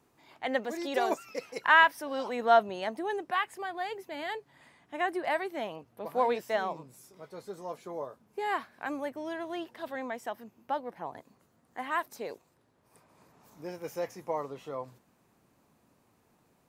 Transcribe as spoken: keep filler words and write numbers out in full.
And the mosquitoes absolutely love me. I'm doing the backs of my legs, man. I gotta do everything before we film. Matos Sizzle Offshore. Yeah, I'm like literally covering myself in bug repellent. I have to. This is the sexy part of the show.